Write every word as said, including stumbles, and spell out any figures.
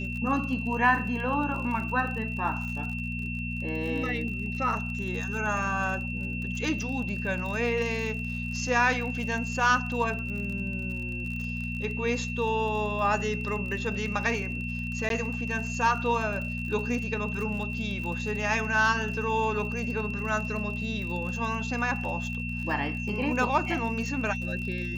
non ti curar di loro, ma guarda e passa. Eh, Ma infatti, allora mh, e giudicano, e se hai un fidanzato e, mh, e questo ha dei problemi, cioè dei- magari se hai un fidanzato eh, lo criticano per un motivo, se ne hai un altro lo criticano per un altro motivo, insomma non sei mai a posto. guarda, il Una segreto volta è non mi sembrava che